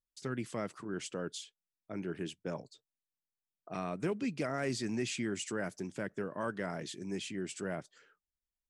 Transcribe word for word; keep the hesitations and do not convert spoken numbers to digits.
thirty-five career starts under his belt. Uh, there'll be guys in this year's draft. In fact, there are guys in this year's draft